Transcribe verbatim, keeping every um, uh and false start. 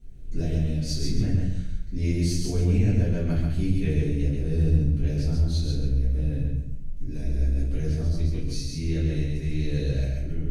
l'année passée, mais les citoyens avaient remarqué qu'il y avait une présence, euh, il y avait la, la, la présence des policiers avait été euh,